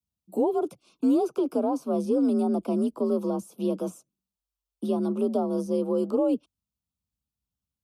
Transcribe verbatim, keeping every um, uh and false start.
Говард несколько раз возил меня на каникулы в Лас-Вегас. Я наблюдала за его игрой